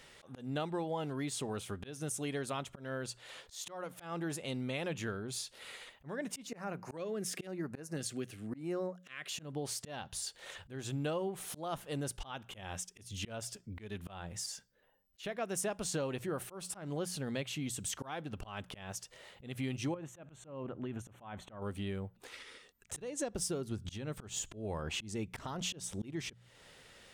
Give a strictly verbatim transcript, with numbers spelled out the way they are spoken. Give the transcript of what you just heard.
the number one resource for business leaders, entrepreneurs, startup founders, and managers. And we're going to teach you how to grow and scale your business with real actionable steps. There's no fluff in this podcast. It's just good advice. Check out this episode. If you're a first-time listener, make sure you subscribe to the podcast. And if you enjoy this episode, leave us a five-star review. Today's episode is with Jennifer Spohr. She's a conscious leadership